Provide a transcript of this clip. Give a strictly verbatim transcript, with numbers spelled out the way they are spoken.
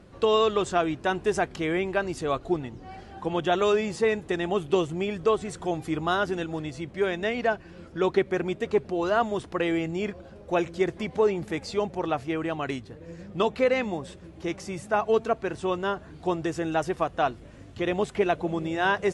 todos los habitantes a que vengan y se vacunen. Como ya lo dicen, tenemos dos mil dosis confirmadas en el municipio de Neira, lo que permite que podamos prevenir cualquier tipo de infección por la fiebre amarilla. No queremos que exista otra persona con desenlace fatal. Queremos que la comunidad